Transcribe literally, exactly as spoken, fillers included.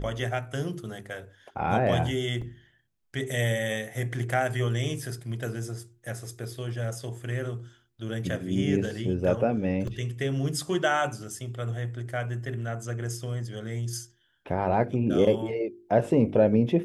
pode errar tanto, né, cara? Ah, Não é. pode pe- é, replicar violências que muitas vezes as- essas pessoas já sofreram durante a vida ali. Isso, Então, tu tem exatamente. que ter muitos cuidados, assim, para não replicar determinadas agressões, violências. Caraca, e, é- Então, e é- assim, pra mim,